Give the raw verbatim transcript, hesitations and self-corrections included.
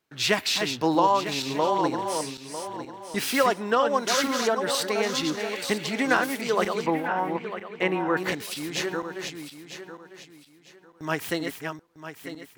rejection, belonging, loneliness. You feel like no one truly understands you, and you do not feel like you belong anywhere. Confusion. You might think, you might think.